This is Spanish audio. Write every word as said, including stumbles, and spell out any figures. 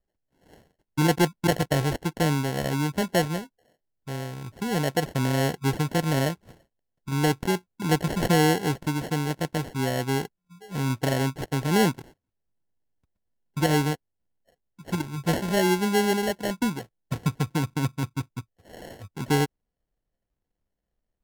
Y la, la que estás escuchando hay un fantasma. Uh, sí, una persona desencarnada. Lo que, lo que sucede es que ellos tienen la capacidad de entrar en tus pensamientos. Ya digo, sí, entonces ahí es donde viene la trampilla. Entonces,